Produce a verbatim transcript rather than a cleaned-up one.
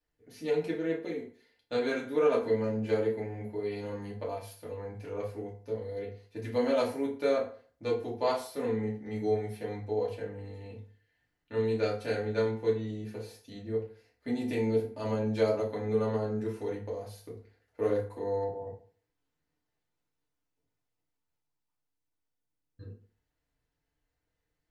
Sì, anche perché poi la verdura la puoi mangiare comunque in ogni pasto, no? Mentre la frutta magari... Cioè, tipo a me la frutta dopo pasto non mi, mi gonfia un po', cioè mi, non mi dà, cioè, mi dà un po' di fastidio. Quindi tendo a mangiarla quando la mangio fuori pasto. Però ecco... mm.